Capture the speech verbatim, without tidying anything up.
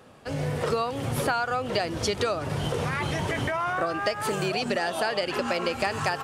Gong, sarong, dan jedor. Rontek sendiri berasal dari kependekan kata